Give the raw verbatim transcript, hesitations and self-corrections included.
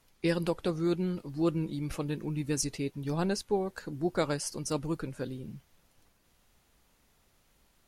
Ehrendoktorwürden wurden ihm von den Universitäten Johannesburg, Bukarest und Saarbrücken verliehen.